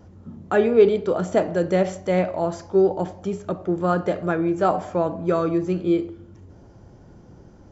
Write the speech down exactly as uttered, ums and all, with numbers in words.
Are you ready to accept the death stare or scowl of disapproval that might result from your using it?